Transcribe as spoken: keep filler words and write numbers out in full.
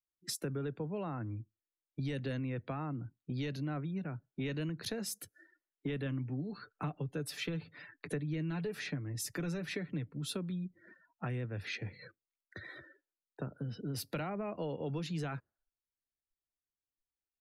jste byli povoláni. Jeden je Pán, jedna víra, jeden křest, jeden Bůh a Otec všech, který je nade všemi, skrze všechny působí a je ve všech. Ta zpráva o, o boží záchraně